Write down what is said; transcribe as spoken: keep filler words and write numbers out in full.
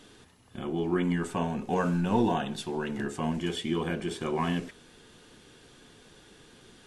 uh, will ring your phone, or no lines will ring your phone. Just you'll have just a line of